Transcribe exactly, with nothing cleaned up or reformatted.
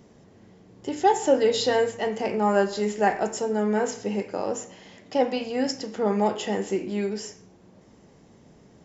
Different solutions and technologies like autonomous vehicles can be used to promote transit use.